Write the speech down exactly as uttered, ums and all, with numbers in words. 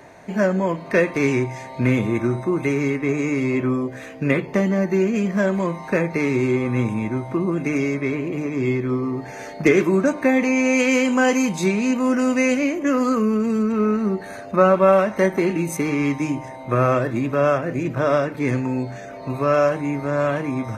దేహమొక్కటే నేరుపులే వేరు నెట్టన దేహమొక్కటే నేరుపులే వేరు దేవుడొక్కడే మరి జీవులు వేరు వావాత తెలిసేది వారి వారి భాగ్యము వారి వారి